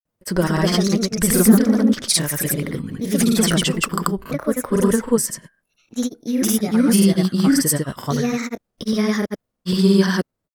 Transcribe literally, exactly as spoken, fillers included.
zu bereichern mit besonderen Mitgliedschaftsregelungen, wie zum Beispiel Gruppen oder Kurse. Die User-Rolle. Ja, ja, ja.